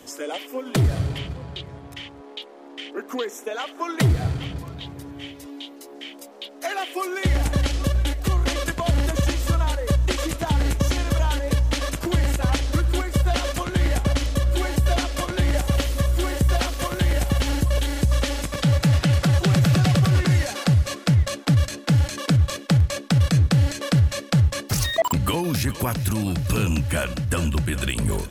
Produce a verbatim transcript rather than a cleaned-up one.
Questa è la follia. Questa è la follia. È la follia. Corrente botte funzionale, digitale, cerebrale. Questa, questa è la follia. Questa è la follia. Questa è la follia. Questa è la follia. Gol G quatro, pancadão do Pedrinho.